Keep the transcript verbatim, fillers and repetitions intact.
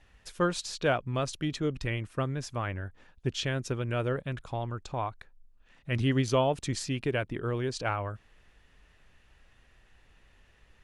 The first step must be to obtain from Miss Viner the chance of another and calmer talk, and he resolved to seek it at the earliest hour.